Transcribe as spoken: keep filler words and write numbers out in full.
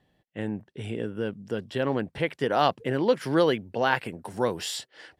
and he the the gentleman picked it up, and it looked really black and gross,